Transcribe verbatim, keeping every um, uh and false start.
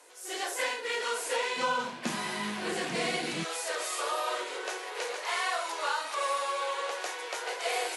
Seja sempre do Senhor, pois é dele o seu sonho, é o amor, é dele.